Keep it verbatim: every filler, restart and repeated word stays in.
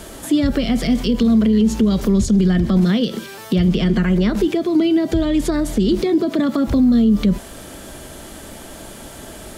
Sia P S S I telah merilis dua puluh sembilan pemain, yang diantaranya tiga pemain naturalisasi dan beberapa pemain debutan.